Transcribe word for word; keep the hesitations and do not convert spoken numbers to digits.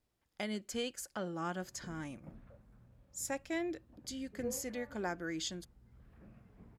and it takes a lot of time. Second, do you consider collaborations?